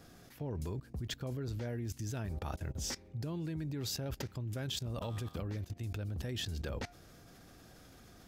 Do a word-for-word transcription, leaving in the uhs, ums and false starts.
Forebook, which covers various design patterns. Don't limit yourself to conventional object-oriented implementations though.